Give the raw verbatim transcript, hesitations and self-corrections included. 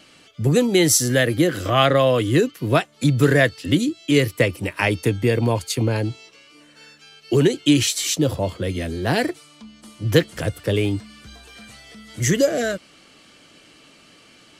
Bugun men sizlarga g'aroyib va ibratli ertakni aytib bermoqchiman. Uni eshitishni xohlaganlar diqqat qiling. Juda